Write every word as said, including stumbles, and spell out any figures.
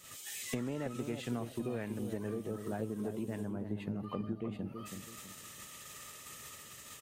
A main application of pseudo-random generators lies in the de-randomization of computation.